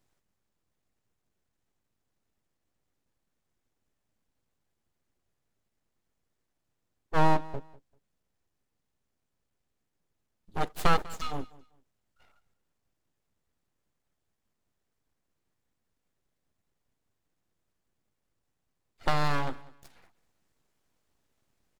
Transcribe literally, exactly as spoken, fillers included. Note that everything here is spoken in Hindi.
अच्छा अच्छा हाँ